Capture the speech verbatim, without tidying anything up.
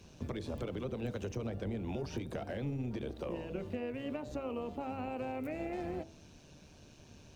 Prisa, pero pilota, muñeca chochona y también música en directo. Quiero que viva solo para mí.